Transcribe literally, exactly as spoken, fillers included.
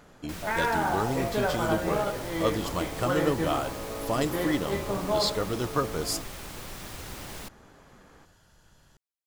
that through learning and teaching the Word, others might come to know God, find freedom, discover their purpose,